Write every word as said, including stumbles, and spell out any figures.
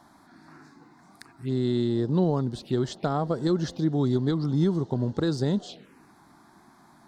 E no ônibus que eu estava, eu distribuí o meu livro como um presente.